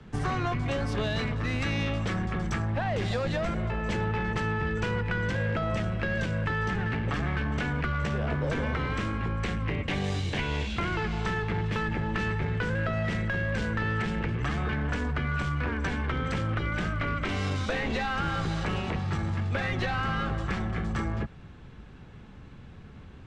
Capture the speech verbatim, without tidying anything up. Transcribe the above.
Solo pienso en ti. Hey, yo, yo. Te adoro. Ven ya, ven ya.